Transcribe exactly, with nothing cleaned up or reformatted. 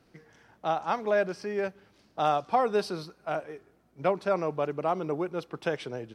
Uh, I'm glad to see you. Uh, part of this is, uh, don't tell nobody, but I'm in the Witness Protection Agency.